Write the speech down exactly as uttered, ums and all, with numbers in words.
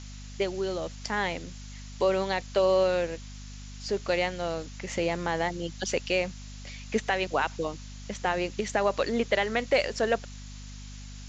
The Wheel of Time por un actor surcoreano que se llama Danny, no sé qué, que está bien guapo, está bien, está guapo. Literalmente solo